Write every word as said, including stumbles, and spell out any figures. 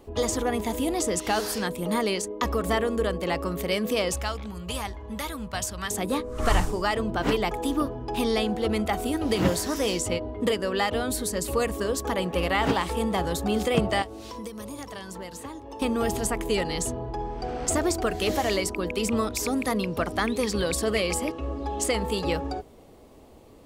Las organizaciones Scouts nacionales acordaron durante la Conferencia Scout Mundial dar un paso más allá para jugar un papel activo en la implementación de los O D S. Redoblaron sus esfuerzos para integrar la Agenda dos mil treinta de manera transversal en nuestras acciones. ¿Sabes por qué para el escoltismo son tan importantes los O D S? Sencillo.